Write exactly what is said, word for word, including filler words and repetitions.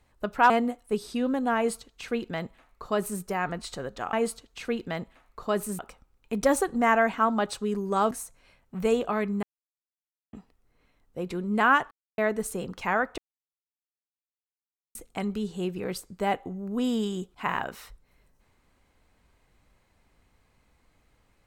The problem the humanized treatment causes damage to the dog. Humanized treatment causes It doesn't matter how much we love, they are not. They do not share the same character and behaviors that we have.